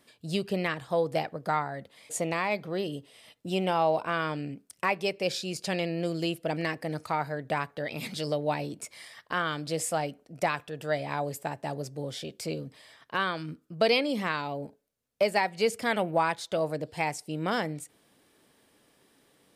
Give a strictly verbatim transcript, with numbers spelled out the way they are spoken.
you cannot hold that regard. And I agree. You know, um, I get that she's turning a new leaf, but I'm not going to call her Doctor Angela White, um, just like Doctor Dre. I always thought that was bullshit too. Um, but anyhow, as I've just kind of watched over the past few months,